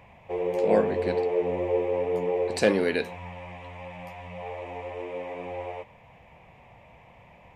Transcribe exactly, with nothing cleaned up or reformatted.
Or we could attenuate it.